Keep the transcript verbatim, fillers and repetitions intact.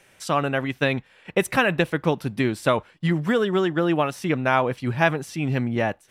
on and everything, it's kind of difficult to do. So you really, really, really want to see him now if you haven't seen him yet.